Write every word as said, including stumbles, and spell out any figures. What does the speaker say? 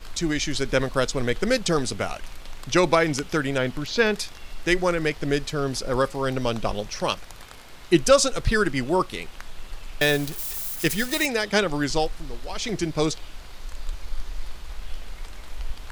two issues that Democrats want to make the midterms about. Joe Biden's at thirty-nine percent. They want to make the midterms a referendum on Donald Trump. It doesn't appear to be working. And if you're getting that kind of a result from the Washington Post